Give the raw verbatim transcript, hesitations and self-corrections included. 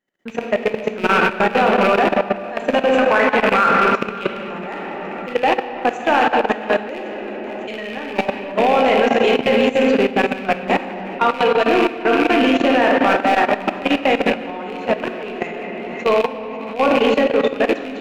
தெரிஞ்சுக்கலாம், அதாவது அவங்களோட சிலபஸை குறைக்கணுமா அப்படின்னு சொல்லி கேட்டிருக்காங்க. இதில் ஃபர்ஸ்ட் ஆர்குமெண்ட் வந்து என்னதுன்னா நோன்னு என்ன சொல்லி எந்த ரீசன் சொல்லியிருக்காங்க பாருங்க. அவங்களுக்கு வந்து ரொம்ப லீஷராக இருப்பாங்க, ரொம்ப ஃப்ரீ டைம் இருக்கும். லீஷர்னா free time. So more leisure to students